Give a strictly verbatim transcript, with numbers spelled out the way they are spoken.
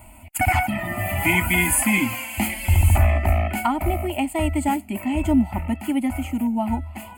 BBC. आपने कोई ऐसा एहतजाज देखा है जो मोहब्बत की वजह से शुरू हुआ हो